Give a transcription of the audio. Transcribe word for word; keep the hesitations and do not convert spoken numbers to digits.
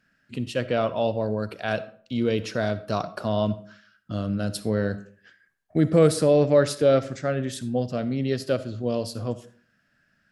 You can check out all of our work at u a trav dot com. Um, that's where we post all of our stuff. We're trying to do some multimedia stuff as well. So hopefully